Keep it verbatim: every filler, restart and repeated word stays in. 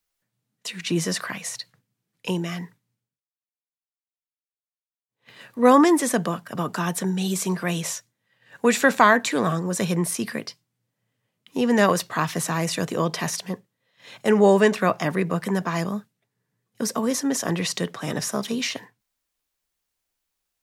Through Jesus Christ. Amen. Romans is a book about God's amazing grace, which for far too long was a hidden secret. Even though it was prophesied throughout the Old Testament and woven throughout every book in the Bible, it was always a misunderstood plan of salvation.